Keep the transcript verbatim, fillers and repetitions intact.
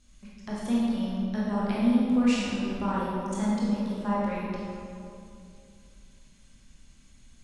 of thinking about any portion of your body will tend to make it vibrate.